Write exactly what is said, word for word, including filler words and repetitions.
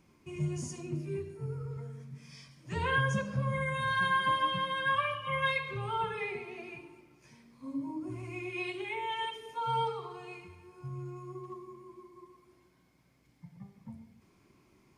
There's a crown of great glory waiting for you.